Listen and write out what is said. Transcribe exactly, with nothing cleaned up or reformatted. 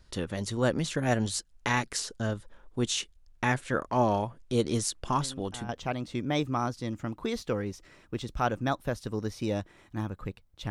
to ventilate Mister Adams' acts of which, after all, it is possible and, uh, to... Chatting to Maeve Marsden from Queer Stories, which is part of Melt Festival this year, and I have a quick chat.